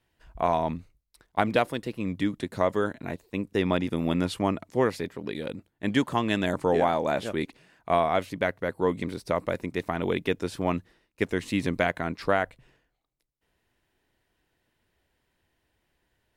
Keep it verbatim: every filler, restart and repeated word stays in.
Um, I'm definitely taking Duke to cover, and I think they might even win this one. Florida State's really good. And Duke hung in there for a yeah, while last yeah. week. Uh, obviously, back-to-back road games is tough, but I think they find a way to get this one, get their season back on track.